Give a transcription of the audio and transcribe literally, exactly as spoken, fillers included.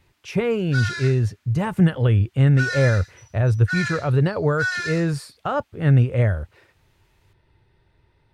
Change is definitely in the air, as the future of the network is up in the air.